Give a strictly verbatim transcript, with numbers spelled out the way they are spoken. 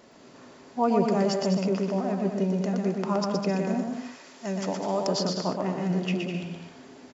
All you guys, thank you for everything that we passed together and for all the support and energy.